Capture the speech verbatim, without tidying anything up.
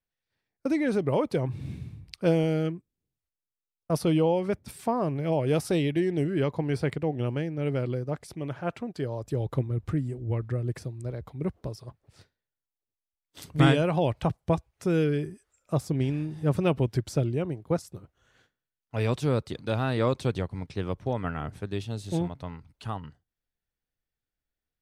Jag tycker det ser bra ut, ja. Uh, alltså jag vet fan, ja jag säger det ju nu, jag kommer ju säkert ångra mig när det väl är dags, men här tror inte jag att jag kommer pre-ordra liksom när det kommer upp alltså. Nej. V R har tappat, uh, alltså min, jag funderar på att typ sälja min Quest nu. Ja, jag tror att det här, jag tror att jag kommer kliva på med den här, för det känns ju mm. som att de kan.